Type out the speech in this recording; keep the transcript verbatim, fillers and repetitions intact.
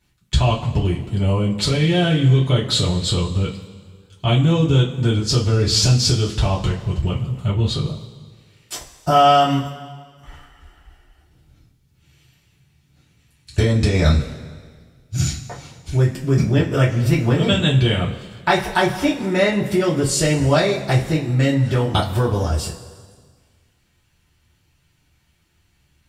talk bleep, you know, and say, yeah, you look like so-and-so, but I know that, that it's a very sensitive topic with women. I will say that. Um, and Dan. With with women, like you think women? Women and Dan. I I think men feel the same way. I think men don't I, verbalize it.